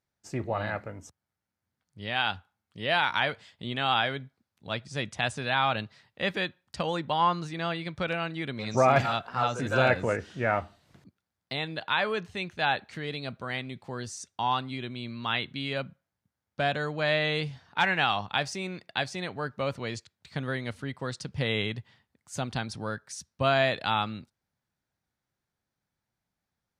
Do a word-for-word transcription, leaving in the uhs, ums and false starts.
see what happens. Yeah. Yeah. I, you know, I would, like you say, test it out. And if it totally bombs, you know, you can put it on Udemy and right. see how, how it exactly. does. Yeah. And I would think that creating a brand new course on Udemy might be a better way. I don't know. I've seen I've seen it work both ways. Converting a free course to paid sometimes works, but um,